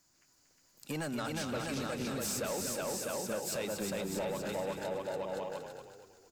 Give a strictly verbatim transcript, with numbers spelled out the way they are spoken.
In a nutshell, myself, let's say it's